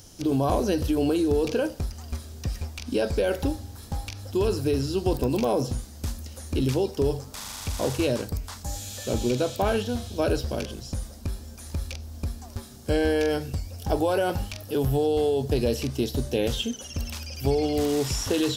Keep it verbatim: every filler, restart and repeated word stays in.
do mouse entre uma e outra e aperto duas vezes o botão do mouse. Ele voltou ao que era. Largura da página, várias páginas. É, agora eu vou pegar esse texto teste, vou selecionar